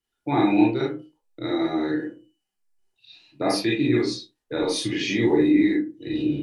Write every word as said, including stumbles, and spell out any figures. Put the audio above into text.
com a onda ah, das fake news. Ela surgiu aí em